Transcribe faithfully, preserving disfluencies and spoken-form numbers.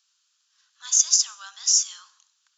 My sister will miss you.